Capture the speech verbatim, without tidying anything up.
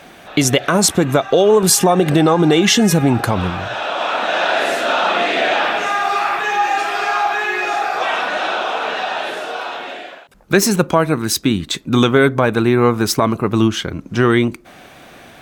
is the aspect that all of Islamic denominations have in common. This is the part of the speech delivered by the leader of the Islamic Revolution during